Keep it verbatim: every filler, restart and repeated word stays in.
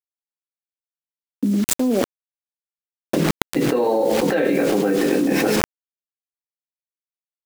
うん、そうえっとお便りが届いてるんです。